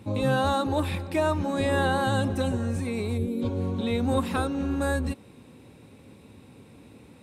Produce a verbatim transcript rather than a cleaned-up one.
يا محكم يا تنزيل لمحمد.